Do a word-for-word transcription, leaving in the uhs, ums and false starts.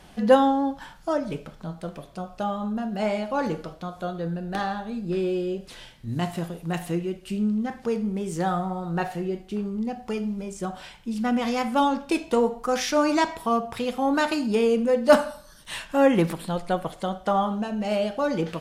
Dans oh les pourtant pourtant ma mère, oh les pourtant de me marier. Ma feuille, ma feuilletue n'a point de maison, ma feuilletue n'a point de maison. Il m'a marié avant le této, cochon et la propre iront marier me dans. Oh les pourtant pourtant ma mère, oh les pourtant